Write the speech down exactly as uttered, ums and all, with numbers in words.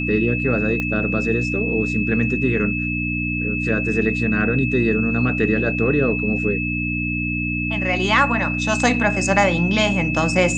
materia que vas a dictar va a ser esto? ¿O simplemente te dijeron, o sea, te seleccionaron y te dieron una materia aleatoria o cómo fue? En realidad, bueno, yo soy profesora de inglés, entonces